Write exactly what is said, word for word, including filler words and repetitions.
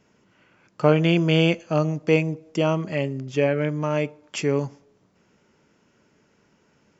Corrinne May Ang Peng Tiam and Jeremiah Choy